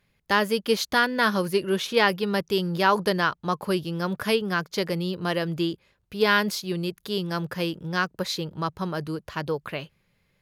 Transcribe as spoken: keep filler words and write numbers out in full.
ꯇꯥꯖꯤꯀꯤꯁꯇꯥꯟꯅ ꯍꯧꯖꯤꯛ ꯔꯨꯁꯤꯌꯥꯒꯤ ꯃꯇꯦꯡ ꯌꯥꯎꯗꯅ ꯃꯈꯣꯏꯒꯤ ꯉꯝꯈꯩ ꯉꯥꯛꯆꯒꯅꯤ ꯃꯔꯝꯗꯤ ꯄ꯭ꯌꯥꯟꯖ ꯌꯨꯅꯤꯠꯀꯤ ꯉꯝꯈꯩ ꯉꯥꯛꯄꯁꯤꯡ ꯃꯐꯝ ꯑꯗꯨ ꯊꯥꯗꯣꯛꯈ꯭ꯔꯦ꯫